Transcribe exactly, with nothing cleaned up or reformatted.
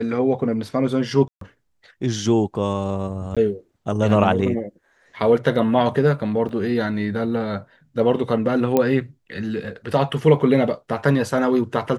اللي هو كنا بنسمع له زي الجوكر. الجوكر. ايوه. الله ينور يعني عليك. برضه حاولت اجمعه كده، كان برضه ايه يعني، ده اللي ده برضه كان بقى اللي هو ايه اللي بتاع الطفوله كلنا بقى، بتاع تانية ثانوي وبتاع